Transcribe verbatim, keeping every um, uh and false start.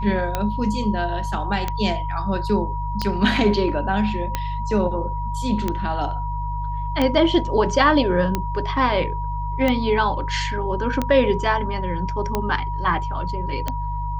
是附近的小卖店，然后就就卖这个，当时就记住它了。哎，但是我家里人不太愿意让我吃，我都是背着家里面的人偷偷买辣条这类的。